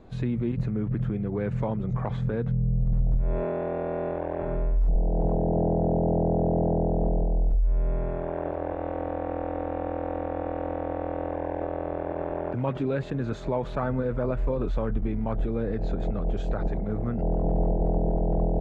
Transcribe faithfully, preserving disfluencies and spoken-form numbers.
C V to move between the waveforms and crossfade. The modulation is a slow sine wave L F O that's already been modulated, so it's not just static movement.